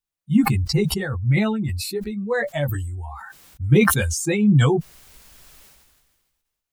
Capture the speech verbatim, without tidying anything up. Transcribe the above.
you can take care of mailing and shipping wherever you are. Make the same no